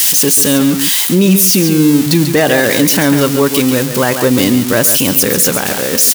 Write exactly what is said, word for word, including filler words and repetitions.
system needs to do better in terms of working with Black women breast cancer survivors.